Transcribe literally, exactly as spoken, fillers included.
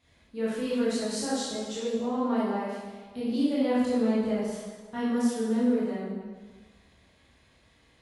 Your favors are such that during all my life, and even after my death, I must remember them.